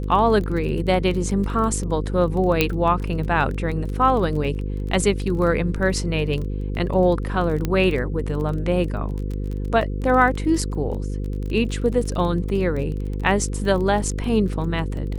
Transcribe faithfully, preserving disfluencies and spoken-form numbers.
All agree that it is impossible to avoid walking about during the following week as if you were impersonating an old colored waiter with the lumbago. But there are two schools, each with its own theory as to the less painful method.